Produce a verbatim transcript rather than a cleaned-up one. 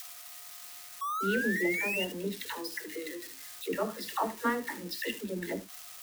Nebenblätter werden nicht ausgebildet, jedoch ist oftmals eine zwischen den Blättern